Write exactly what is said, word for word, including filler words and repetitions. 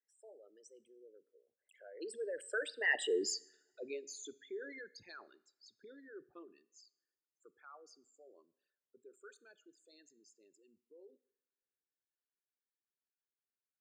Fulham as they drew Liverpool. Okay. These were their first matches against superior talent, superior opponents for Palace and Fulham, but their first match with fans in the stands, and both